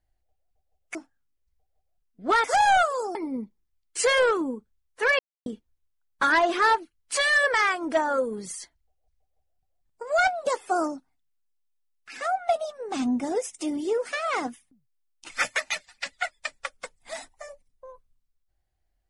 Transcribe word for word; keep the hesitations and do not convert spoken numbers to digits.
One, two, three. I have two mangoes. Wonderful. How many mangoes do you have?